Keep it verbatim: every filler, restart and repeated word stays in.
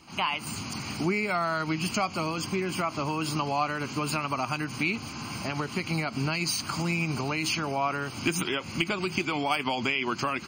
Guys, we are, we just dropped the hose. Peter's dropped the hose in the water that goes down about one hundred feet, and we're picking up nice, clean glacier water. This is, because we keep them alive all day, we're trying to